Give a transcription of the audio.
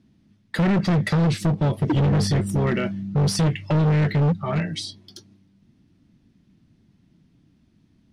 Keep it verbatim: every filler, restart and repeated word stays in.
Carter played college football for the University of Florida and received All-American honors.